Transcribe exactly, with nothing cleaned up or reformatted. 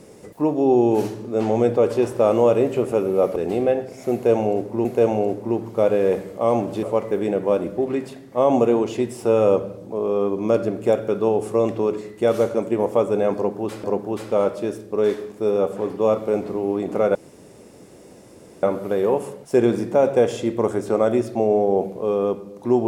Clubul în momentul acesta nu are niciun fel de dată de nimeni. Suntem un club, suntem un club care am gestionat foarte bine banii publici. Am reușit să uh, mergem chiar pe două fronturi, chiar dacă în prima fază ne-am propus, propus că acest proiect a fost doar pentru intrarea în play-off. Seriozitatea și profesionalismul uh, clubului